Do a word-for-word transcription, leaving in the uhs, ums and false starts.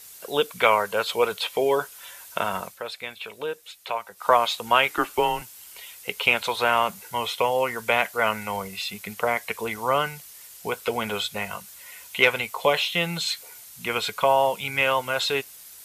lip guard. That's what it's for. Uh, press against your lips, talk across the microphone. It cancels out most all your background noise. You can practically run with the windows down. If you have any questions, give us a call, email, message.